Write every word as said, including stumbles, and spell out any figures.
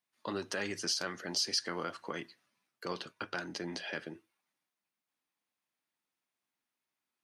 On the day of the San Francisco earthquake, God abandoned heaven.